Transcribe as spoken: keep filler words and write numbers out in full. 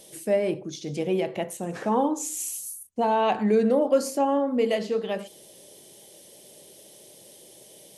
fait, écoute, je te dirais il y a quatre cinq ans, ça, le nom ressemble, mais la géographie